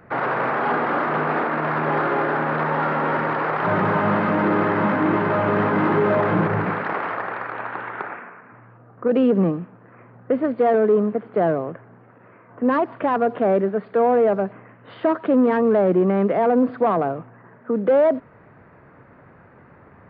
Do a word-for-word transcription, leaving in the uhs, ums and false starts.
Good evening. This is Geraldine Fitzgerald. Tonight's cavalcade is a story of a shocking young lady named Ellen Swallow, who dared...